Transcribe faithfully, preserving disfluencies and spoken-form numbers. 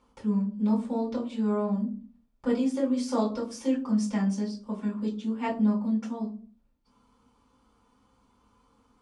through no fault of your own, but is the result of circumstances over which you had no control.